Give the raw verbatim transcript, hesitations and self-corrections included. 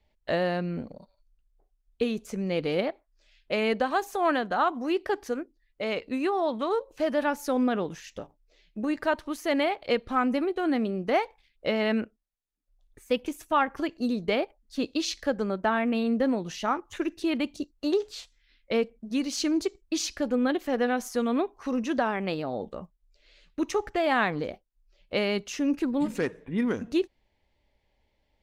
e, eğitimleri. E, daha sonra da BÜİKAD'ın e, üye olduğu federasyonlar oluştu. BÜİKAD bu sene e, pandemi döneminde e, sekiz farklı ilde ki İş Kadını Derneği'nden oluşan Türkiye'deki ilk e, girişimci İş Kadınları Federasyonu'nun kurucu derneği oldu. Bu çok değerli. E, çünkü bunu... GİFED değil mi? GİFED